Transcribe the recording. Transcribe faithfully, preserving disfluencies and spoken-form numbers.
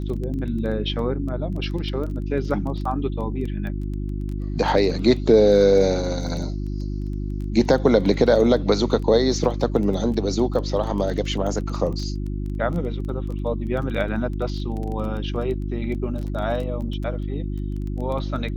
نفسه بيعمل شاورما، لا مشهور شاورما، تلاقي الزحمة أصلا عنده طوابير هناك. دي حقيقة. جيت آه، جيت اكل قبل كده اقول لك بازوكا كويس، رحت اكل من عند بازوكا بصراحة ما جابش معايا سكة خالص. يا عم بازوكا ده في الفاضي، بيعمل إعلانات بس وشوية يجيب له ناس دعاية ومش عارف إيه، وهو أصلا